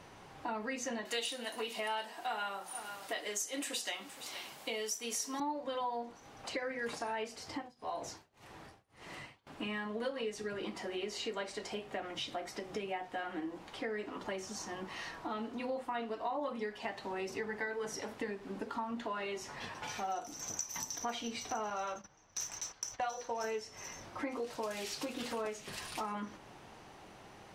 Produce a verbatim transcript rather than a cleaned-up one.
A recent addition that we've had uh, that is interesting is these small little terrier-sized tennis balls. And Lily is really into these. She likes to take them and she likes to dig at them and carry them places. And um, you will find with all of your cat toys, regardless if they're the Kong toys, uh, plushy uh, Bell toys, Crinkle toys, Squeaky toys, um,